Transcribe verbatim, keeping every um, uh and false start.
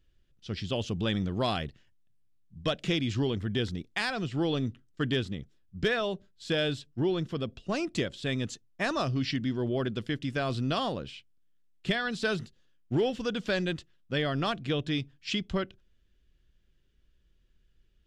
So she's also blaming the ride. But Katie's ruling for Disney. Adam's ruling for Disney. Bill says ruling for the plaintiff, saying it's Emma who should be rewarded the fifty thousand dollars. Karen says rule for the defendant. They are not guilty. She put